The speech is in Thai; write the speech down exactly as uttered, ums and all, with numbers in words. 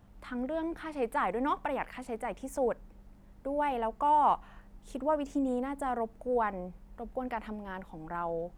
ทั้งเรื่องค่าใช้จ่ายด้วยเนาะประหยัดค่าใช้จ่ายที่สุดด้วยแล้วก็คิดว่าวิธีนี้น่าจะรบกวนรบกวนการทำงานของเรา